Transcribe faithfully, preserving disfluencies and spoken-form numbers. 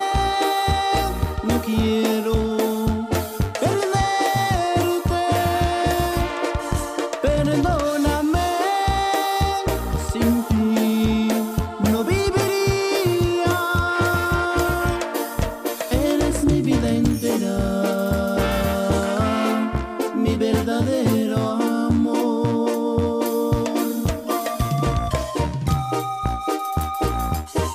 No quiero perderte. Perdóname, sin ti no viviría. Eres mi vida entera, mi verdadero amor.